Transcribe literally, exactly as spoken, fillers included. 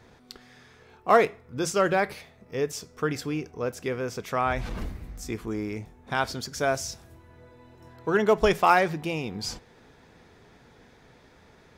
All right, this is our deck. It's pretty sweet. Let's give this a try. See if we have some success. We're gonna go play five games.